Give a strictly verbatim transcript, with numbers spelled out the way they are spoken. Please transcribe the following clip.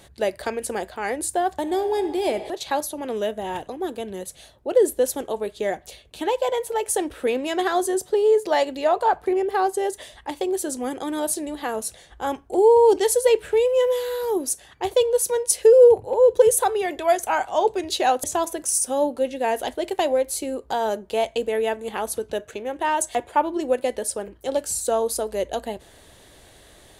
like come into my car and stuff, but no one did. Which house do I want to live at? Oh my goodness, what is this one over here? Can I get into like some premium houses, please? Like, do y'all got premium houses? I think this is one. Oh no, that's a new house. Um ooh, this is a premium house. I think this one too. Ooh, please tell me your doors are open, child. This house looks so good, you guys. I feel like if I were to uh get a Berry Avenue house with the premium pass, I probably would get this one. It looks so so good. Okay,